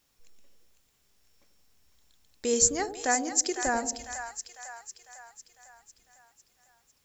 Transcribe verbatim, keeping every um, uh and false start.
песня танец кита